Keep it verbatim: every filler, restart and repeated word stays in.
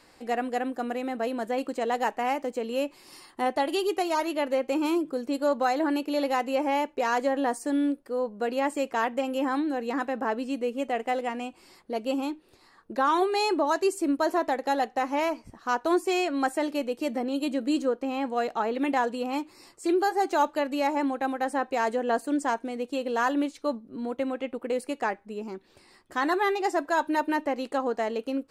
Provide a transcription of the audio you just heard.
गरम गरम कमरे में भाई मजा ही कुछ अलग आता है। तो चलिए तड़के की तैयारी कर देते हैं। कुल्थी को बॉईल होने के लिए लगा दिया है। प्याज और लहसुन को बढ़िया से काट देंगे हम। और यहाँ पे भाभी जी देखिए तड़का लगाने लगे हैं। गांव में बहुत ही सिंपल सा तड़का लगता है। हाथों से मसल के देखिए धनिया के जो बीज होते हैं वो ऑयल में डाल दिए हैं। सिंपल सा चॉप कर दिया है, मोटा मोटा सा प्याज और लहसुन, साथ में देखिए एक लाल मिर्च को मोटे मोटे टुकड़े उसके काट दिए हैं। खाना बनाने का सबका अपना अपना तरीका होता है, लेकिन